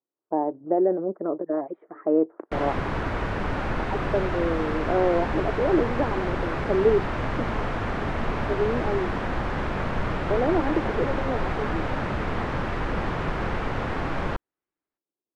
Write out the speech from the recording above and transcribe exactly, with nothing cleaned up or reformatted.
فده اللي أنا ممكن أقدر أعيش في حياته الصراحة. حاسة إن آه هتبقى طريقة لذيذة عامةً، خلّيت جميل أوي. والله لو عندِك أسئلة تانية ابعتيها لي.